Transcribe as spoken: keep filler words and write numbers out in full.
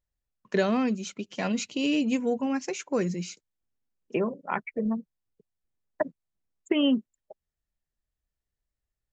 grandes, pequenos, que divulgam essas coisas. Eu acho que não. Sim,